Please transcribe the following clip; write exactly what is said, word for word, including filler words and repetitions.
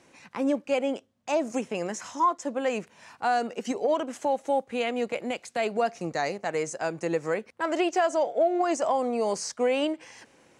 and you're getting everything, and that's hard to believe. Um, if you order before four p m, you'll get next day working day, that is, um, delivery. Now, the details are always on your screen.